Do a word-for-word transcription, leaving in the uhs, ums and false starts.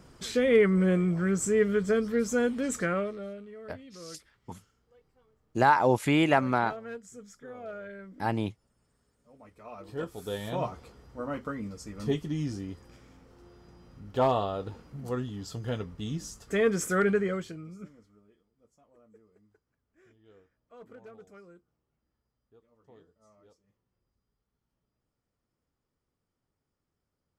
shame and receive a ten percent discount on your ebook. لا وفي لما اني Oh my god. Careful, Dan. Fuck. Where am I bringing this even? Take it easy. God. What are you, some kind of beast? Dan, just throw it into the ocean. This thing is really... That's not what I'm doing. There you go. Oh, put it down the toilet. Yep, over toilet. Oh, I yep. see.